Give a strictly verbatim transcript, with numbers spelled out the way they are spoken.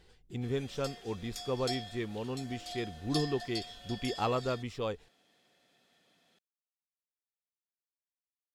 invention ও ডিসকভারির যে মনন বিশ্বের গূঢ় লোকে দুটি আলাদা বিষয়